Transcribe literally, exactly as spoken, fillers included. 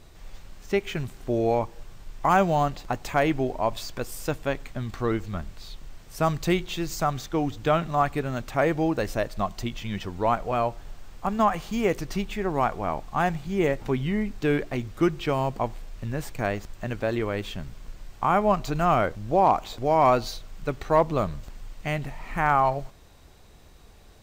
Section four, I want a table of specific improvements. Some teachers, some schools don't like it in a table. They say it's not teaching you to write well. I'm not here to teach you to write well. I am here for you to do a good job of, in this case, an evaluation. I want to know what was the problem and how